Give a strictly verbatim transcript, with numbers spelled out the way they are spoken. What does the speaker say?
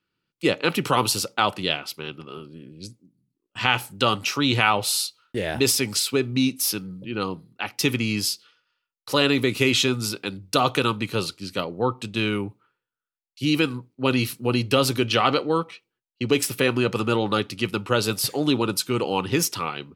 Yeah, empty promises out the ass, man. Half done treehouse, yeah, missing swim meets and, you know, activities, planning vacations and ducking them because he's got work to do. He even when he when he does a good job at work, he wakes the family up in the middle of the night to give them presents only when it's good on his time.